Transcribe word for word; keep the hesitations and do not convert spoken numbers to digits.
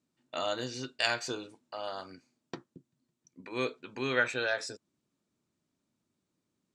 Uh, this acts as um, blue, the blue Russia acts as